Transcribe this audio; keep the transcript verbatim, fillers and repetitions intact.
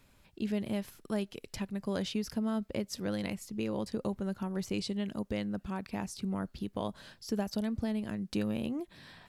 even if like technical issues come up, it's really nice to be able to open the conversation and open the podcast to more people. So that's what I'm planning on doing.